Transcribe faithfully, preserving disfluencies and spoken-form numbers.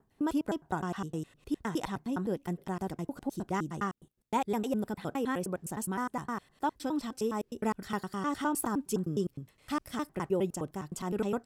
ไม่ที่ปลอดภัยที่อาจทำให้เกิดอันตรายต่อผู้ขับขี่ได้และยังยังกำหนดให้บริษัทสมาร์ทต้องช่วงชัดเจนราคาค่าข้าวสารจริงๆค่าค่าประโยชน์จากการใช้รถ